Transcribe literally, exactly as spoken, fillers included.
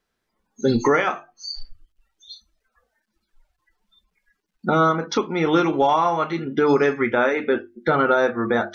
than grout. Um, it took me a little while. I didn't do it every day, but done it over about